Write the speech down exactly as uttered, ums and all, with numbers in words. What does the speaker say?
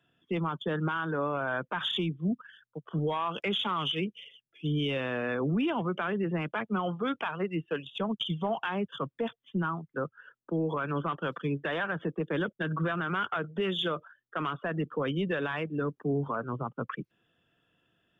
éventuellement là euh, par chez vous pour pouvoir échanger. Puis euh, oui, on veut parler des impacts, mais on veut parler des solutions qui vont être pertinentes là, pour euh, nos entreprises. D'ailleurs, à cet effet-là, notre gouvernement a déjà commencé à déployer de l'aide là, pour euh, nos entreprises.